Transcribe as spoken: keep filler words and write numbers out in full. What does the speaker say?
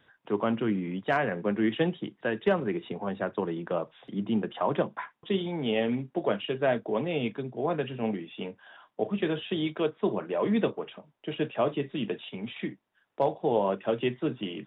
就关注于家人，关注于身体，在这样的一个情况下做了一个一定的调整吧。这一年不管是在国内跟国外的这种旅行，我会觉得是一个自我疗愈的过程，就是调节自己的情绪，包括调节自己